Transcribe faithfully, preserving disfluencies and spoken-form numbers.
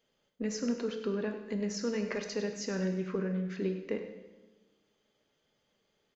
Nessuna tortura e nessuna incarcerazione gli furono inflitte.